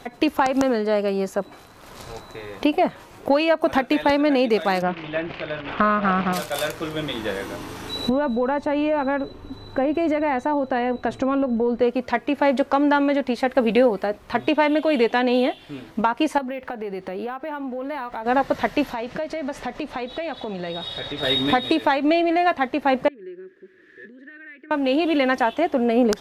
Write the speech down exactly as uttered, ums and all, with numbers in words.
Thirty five में मिल जाएगा ये सब। ठीक है, कोई आपको थर्टी फाइव में नहीं दे पाएगा। हाँ हाँ हाँ, कलरफुल में मिल जाएगा। पूरा बोरा चाहिए। अगर कई कई जगह ऐसा होता है, कस्टमर लोग बोलते हैं कि थर्टी फाइव जो कम दाम में जो टी शर्ट का वीडियो होता है थर्टी फाइव में कोई देता नहीं है, बाकी सब रेट का दे देता है। यहाँ पे हम बोल रहे हैं अगर आपको थर्टी फाइव का ही चाहिए, बस थर्टी फाइव का ही आपको मिलेगा, थर्टी फाइव में ही मिलेगा, थर्टी फाइव का ही मिलेगा आपको। दूसरा अगर आइटम आप नहीं भी लेना चाहते हैं तो नहीं ले